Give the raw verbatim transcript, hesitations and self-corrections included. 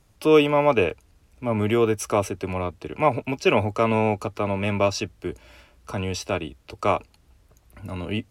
と今まで、まあ、無料で使わせてもらってる、まあもちろん他の方のメンバーシップ加入したりとか、あの